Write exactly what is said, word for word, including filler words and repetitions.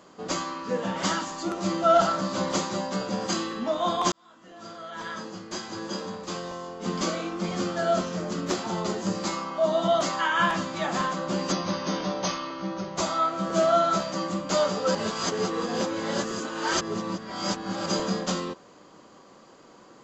Did I ask too much? More than life. You gave me nothing, now it's all I got. One love, but when it's